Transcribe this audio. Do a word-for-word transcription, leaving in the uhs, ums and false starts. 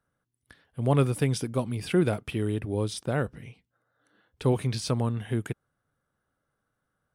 And one of the things that got me through that period was therapy. Talking to someone who could